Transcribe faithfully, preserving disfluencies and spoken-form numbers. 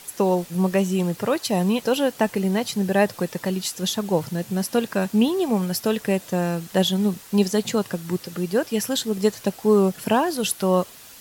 стол в магазин и прочее, они тоже так или иначе набирают какое-то количество шагов. Но это настолько минимум, настолько это даже ну, не в зачет как будто бы идет. Я слышала где-то такую фразу, что